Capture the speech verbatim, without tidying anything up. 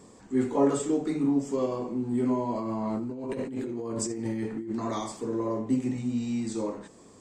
We've called a sloping roof, uh, you know, uh, no technical words in it. We've not asked for a lot of degrees or